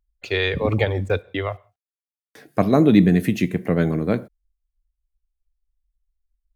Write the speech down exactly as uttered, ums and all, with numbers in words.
che organizzativa. Parlando di benefici che provengono da